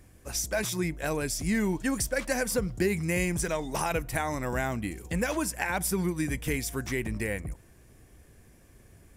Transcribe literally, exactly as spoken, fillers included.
especially L S U, you expect to have some big names and a lot of talent around you. And that was absolutely the case for Jayden Daniels.